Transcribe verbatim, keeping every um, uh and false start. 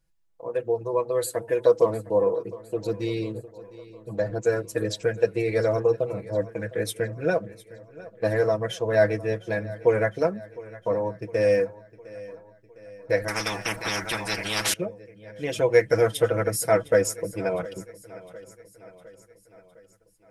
আমাদের বন্ধু বান্ধবের সার্কেলটা তো অনেক বড়। একটু যদি দেখা যায় হচ্ছে রেস্টুরেন্টের দিকে গেলে ভালো হতো না? ধর কোনো একটা রেস্টুরেন্ট নিলাম, দেখা গেল আমরা সবাই আগে যে প্ল্যান করে রাখলাম, পরবর্তীতে দেখা গেল ওকে কেউ একজন যে নিয়ে আসলো, নিয়ে এসে ওকে একটা ধর ছোটখাটো সারপ্রাইজ দিলাম আর কি।